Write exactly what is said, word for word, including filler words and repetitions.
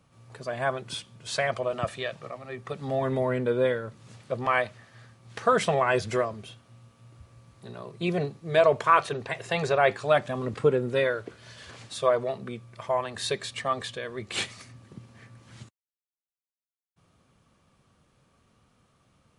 because I haven't sampled enough yet, but I'm going to be putting more and more into there of my personalized drums. You know, even metal pots and things that I collect, I'm going to put in there, so I won't be hauling six trunks to every